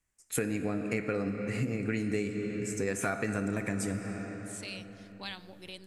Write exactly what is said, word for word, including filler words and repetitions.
veintiuno, eh, perdón, Green Day. Estoy, estaba pensando en la canción. Sí, bueno, mu- Green